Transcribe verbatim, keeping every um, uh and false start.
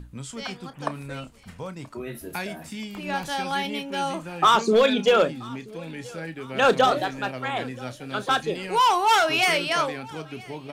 Nous souhaitons tout le monde bonne écoute. Haïti, Nations Unies, président. Ah, so what are you doing? Mettons message de l'Organisation des Nations Unies. Whoa, whoa, yeah, yo.